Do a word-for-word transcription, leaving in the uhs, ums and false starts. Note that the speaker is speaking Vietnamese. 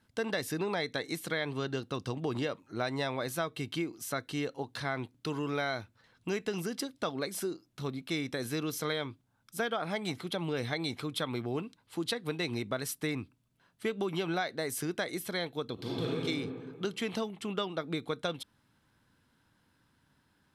Tân đại sứ nước này tại Israel vừa được Tổng thống bổ nhiệm là nhà ngoại giao kỳ cựu Shakir Okan Turullah, người từng giữ chức Tổng lãnh sự Thổ Nhĩ Kỳ tại Jerusalem, giai đoạn hai nghìn không trăm mười đến hai nghìn không trăm mười bốn, phụ trách vấn đề người Palestine. Việc bổ nhiệm lại đại sứ tại Israel của Tổng thống Thổ Nhĩ Kỳ được truyền thông Trung Đông đặc biệt quan tâm.